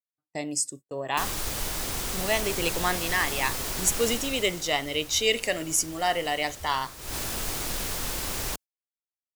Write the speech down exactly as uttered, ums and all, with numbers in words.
tennis tuttora. Muovendo i telecomandi in aria, dispositivi del genere cercano di simulare la realtà